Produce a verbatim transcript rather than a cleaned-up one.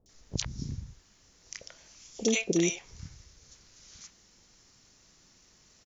Три-три.